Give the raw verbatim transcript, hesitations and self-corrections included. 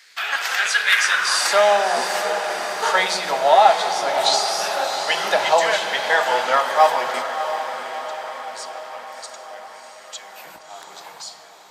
Doesn't make sense. So crazy to watch. It's like, it's just, I mean, you, you do have to be careful. There are probably people.